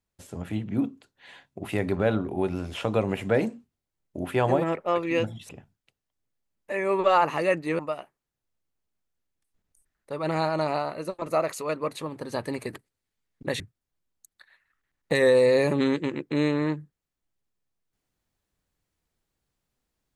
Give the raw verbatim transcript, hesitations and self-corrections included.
بس مفيش بيوت، وفيها جبال والشجر مش باين، وفيها يا ميه. نهار اكيد ابيض. مفيش سلاح. ايوه بقى على الحاجات دي بقى. طيب انا انا لازم ارجع لك سؤال برضه، شبه ما انت رجعتني كده. ماشي. أم- أم- أم.